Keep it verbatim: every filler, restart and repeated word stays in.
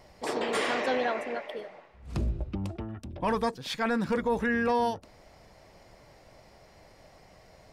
장점이라고 생각해요. 어느덧 시간은 흐르고 흘러